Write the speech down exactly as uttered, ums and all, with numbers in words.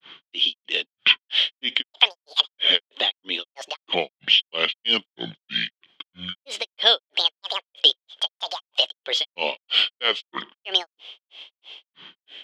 He did. He could back me homes slash anthem feed. Use the code to get fifty percent off. That's